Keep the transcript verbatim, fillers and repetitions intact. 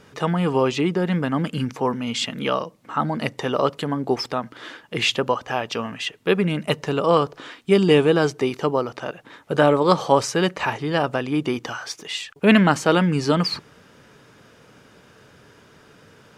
تا ما یه واژه‌ای داریم به نام اینفورمیشن یا همون اطلاعات که من گفتم اشتباه ترجمه میشه. ببینین اطلاعات یه لول از دیتا بالاتره و در واقع حاصل تحلیل اولیه دیتا هستش. ببینین مثلا میزان ف...